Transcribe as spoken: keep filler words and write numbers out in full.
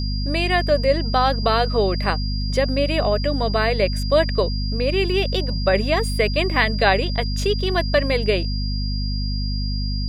मेरा तो दिल बाग-बाग हो उठा जब मेरे ऑटोमोबाइल एक्सपर्ट को मेरे लिए एक बढ़िया सेकंड हैंड गाड़ी अच्छी कीमत पर मिल गई।